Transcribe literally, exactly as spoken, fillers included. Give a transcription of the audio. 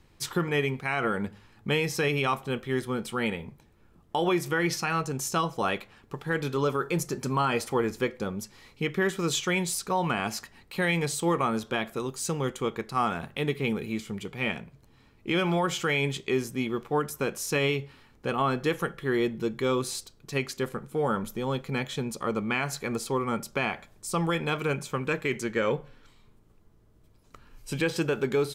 discriminating pattern. Many say he often appears when it's raining. Always very silent and stealth-like, prepared to deliver instant demise toward his victims, he appears with a strange skull mask, carrying a sword on his back that looks similar to a katana, indicating that he's from Japan. Even more strange is the reports that say that on a different period the ghost takes different forms. The only connections are the mask and the sword on its back. Some written evidence from decades ago suggested that the ghost